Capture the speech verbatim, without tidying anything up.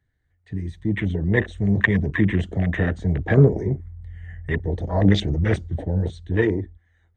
Today's futures are mixed when looking at the futures contracts independently. April to August are the best performers today,